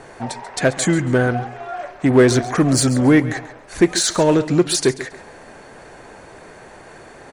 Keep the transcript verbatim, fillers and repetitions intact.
tattooed man. He wears a crimson wig, thick scarlet lipstick.